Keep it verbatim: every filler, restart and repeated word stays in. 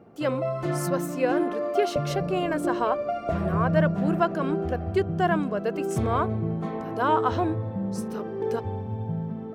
नित्यं स्वस्य नृत्यशिक्षकेन सह अनादरपूर्वकं प्रत्युत्तरं वदति स्म तदा अहं स्तब्धः।